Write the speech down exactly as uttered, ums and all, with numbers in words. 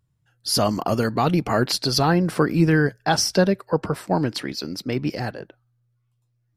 Some other body parts designed for either aesthetic or performance reasons may be added.